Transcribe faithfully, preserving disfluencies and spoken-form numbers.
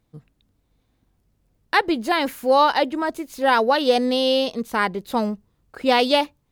Abidjanfoɔ adwuma titire a wɔyɛ ne ntaadetɔn, kuayɛ,